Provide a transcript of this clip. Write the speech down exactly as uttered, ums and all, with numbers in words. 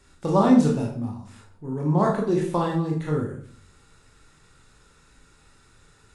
The lines of that mouth were remarkably finely curved.